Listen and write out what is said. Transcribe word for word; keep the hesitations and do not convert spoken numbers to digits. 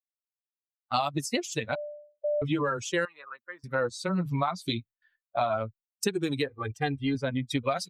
Uh, it's interesting. If you were sharing it like crazy, if I was serving philosophy, uh, typically we get like ten views on YouTube. Last